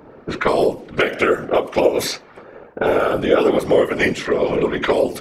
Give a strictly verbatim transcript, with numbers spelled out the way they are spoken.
is called Victor up close. And the other was more of an intro. It'll be called